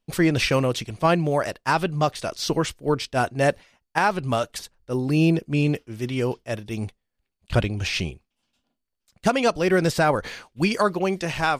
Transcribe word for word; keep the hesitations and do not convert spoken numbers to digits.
for you in the show notes. You can find more at avid mux dot sourceforge dot net. AvidMux, the lean, mean video editing cutting machine. Coming up later in this hour, we are going to have